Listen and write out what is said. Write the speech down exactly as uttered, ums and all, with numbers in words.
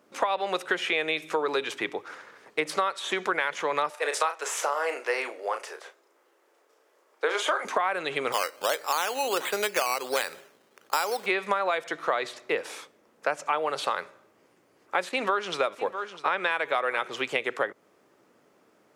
Problem with Christianity for religious people. It's not supernatural enough, and it's not the sign they wanted. There's a certain pride in the human heart, right? I will listen to God when. I will give my life to Christ if. That's, I want a sign. I've seen versions of that before. I'm mad at God right now because we can't get pregnant.